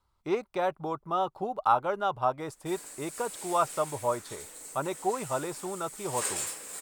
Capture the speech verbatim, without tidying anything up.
એક કેટબોટમાં ખૂબ આગળના ભાગે સ્થિત એક જ કુવાસ્તંભ હોય છે અને કોઈ હલેસું નથી હોતું.